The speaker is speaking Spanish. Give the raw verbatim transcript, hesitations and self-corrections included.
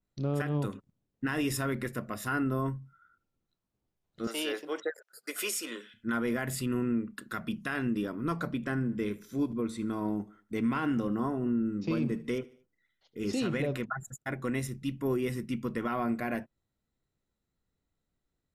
No, no. Exacto. Nadie sabe qué está pasando. Sí, Entonces, sí, pucha, es difícil navegar sin un c- capitán, digamos, no capitán de fútbol, sino de mando, ¿no? Un buen sí, D T. Eh, sí, saber que claro. vas a estar con ese tipo y ese tipo te va a bancar a